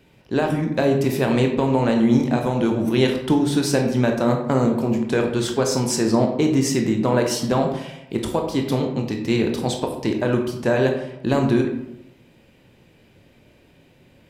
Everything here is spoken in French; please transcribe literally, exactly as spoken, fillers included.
La rue a été fermée pendant la nuit avant de rouvrir tôt ce samedi matin. Un conducteur de soixante-seize ans est décédé dans l'accident et trois piétons ont été transportés à l'hôpital. L'un d'eux